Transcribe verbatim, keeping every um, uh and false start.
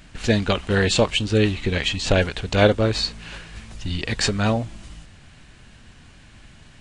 You've then got various options there. You could actually save it to a database, the X M L,